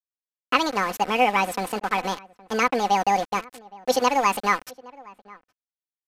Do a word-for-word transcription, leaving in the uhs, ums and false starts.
Having acknowledged that murder arises from the sinful heart of man, and not from the availability of guns, we should nevertheless acknowledge